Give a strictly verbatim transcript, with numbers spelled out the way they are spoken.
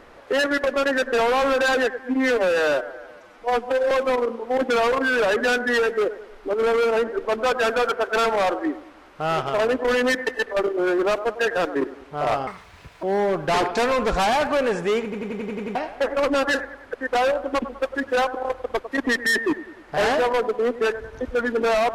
ਇਹ ਵੀ ਪਤਾ ਨਹੀਂ ਕਿ ਪਿਓਲਾ ਲੜਿਆ ਜਾਂ ਕੀ ਹੋਇਆ ਬਸ ਉਹ ਮੂੰਹ ਚਲਾਉ ਲੜਾਈ ਜਾਂਦੀ ਹੈ ਕਿ ਮਤਲਬ ਬੰਦਾ ਜਾਂਦਾ ਤਾਂ ਟੱਕਰਾਂ ਮਾਰਦੀ ਪਾਣੀ ਪੂਣੀ ਨਹੀਂ ਰੱਬ ਤੇ ਖਾਂਦੀ ਉਹ ਡਾਕਟਰ ਨੂੰ ਦਿਖਾਇਆ ਕੋਈ ਨਜ਼ਦੀਕ ਉਹਨਾਂ ਨੇ ਬੱਤੀ ਪੀਤੀ ਸੀ